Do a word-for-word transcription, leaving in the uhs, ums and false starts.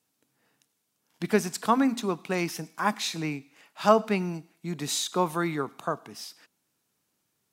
Because it's coming to a place and actually helping you discover your purpose.